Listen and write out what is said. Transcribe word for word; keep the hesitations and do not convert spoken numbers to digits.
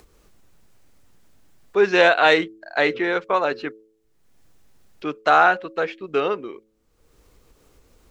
Pois é, aí, aí que eu ia falar, tipo, tu tá, tu tá estudando